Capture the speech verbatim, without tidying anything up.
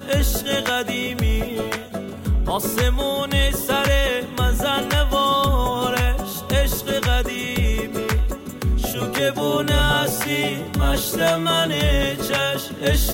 عشق قدیمی آسمون سر مزن وارش عشق قدیمی شو که بونه اسی مشت من چشم